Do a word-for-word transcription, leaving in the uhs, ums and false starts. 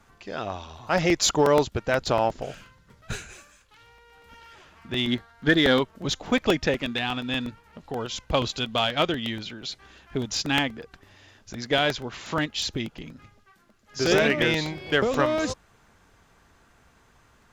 God. I hate squirrels, but that's awful. The video was quickly taken down and then, of course, posted by other users who had snagged it. So these guys were French-speaking. Does that mean they're from...